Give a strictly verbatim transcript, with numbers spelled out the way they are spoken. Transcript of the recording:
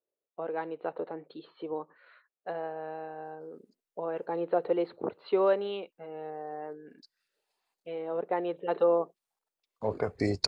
ho organizzato tantissimo. Eh, ho organizzato le escursioni, ehm, e ho organizzato... Ho capito.